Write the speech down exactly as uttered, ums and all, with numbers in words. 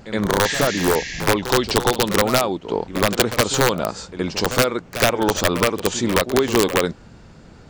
En Rosario, volcó y chocó contra un auto. Iban tres personas. El chofer Carlos Alberto Silva Cuello, de cuarenta